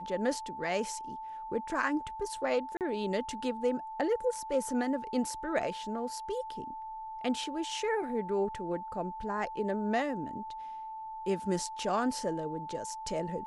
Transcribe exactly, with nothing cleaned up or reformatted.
and Mister Gracie were trying to persuade Verena to give them a little specimen of inspirational speaking, and she was sure her daughter would comply in a moment if Miss Chancellor would just tell her